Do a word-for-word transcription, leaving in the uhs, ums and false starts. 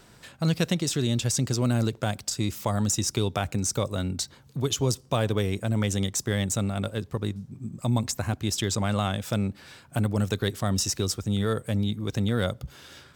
And look, I think it's really interesting because when I look back to pharmacy school back in Scotland, which was, by the way, an amazing experience and, and it's probably amongst the happiest years of my life and, and one of the great pharmacy schools within Europe, and within Europe.